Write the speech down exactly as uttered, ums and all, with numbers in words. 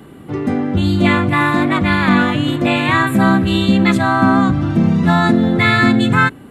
嫌がらないで遊びましょう。